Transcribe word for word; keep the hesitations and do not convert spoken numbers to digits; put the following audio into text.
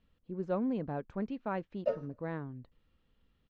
He was only about twenty-five feet from the ground.